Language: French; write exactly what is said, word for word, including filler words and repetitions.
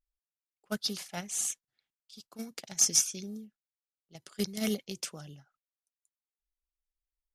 Quoi qu'il fasse, quiconque à ce signe la prunelle étoile.